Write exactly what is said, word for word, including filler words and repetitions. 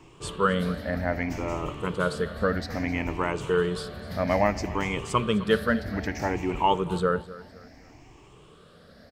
Spring and having the fantastic produce coming in of raspberries. Um, I wanted to bring it something different, which I try to do in all the desserts.